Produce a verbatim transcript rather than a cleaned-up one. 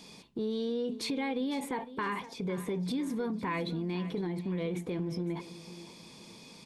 e tiraria essa parte dessa desvantagem, né, que nós mulheres temos no mercado.